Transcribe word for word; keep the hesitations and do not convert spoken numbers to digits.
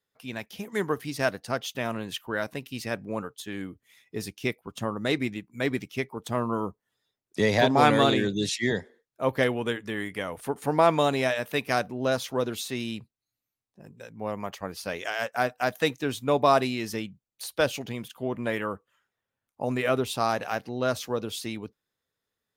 and I can't remember if he's had a touchdown in his career. I think he's had one or two as a kick returner. Maybe the maybe the kick returner. They had my one money earlier this year. Okay, well there there you go. For for my money, I, I think I'd less rather see. What am I trying to say? I, I I think there's nobody as a special teams coordinator on the other side I'd less rather see with